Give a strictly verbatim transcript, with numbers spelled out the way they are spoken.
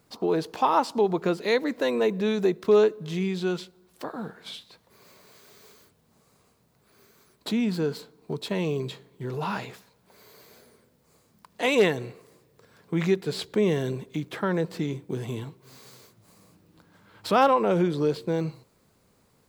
It's possible because everything they do, they put Jesus first. Jesus will change your life. And we get to spend eternity with him. So I don't know who's listening.